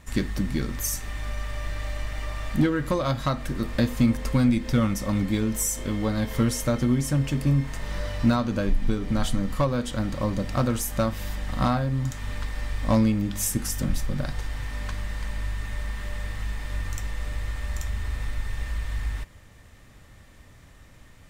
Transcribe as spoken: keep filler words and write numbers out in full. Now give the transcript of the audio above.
get to guilds. You recall I had, I think, twenty turns on guilds when I first started researching it. Now that I've built National College and all that other stuff, I only need six turns for that.